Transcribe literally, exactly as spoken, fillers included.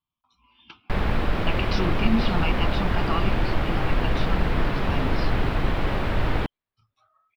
D'aquests últims, la meitat són catòlics i la meitat són protestants.